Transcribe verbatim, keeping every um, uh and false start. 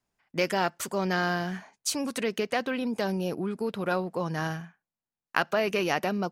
내가 아프거나 친구들에게 따돌림 당해 울고 돌아오거나 아빠에게 야단 맞고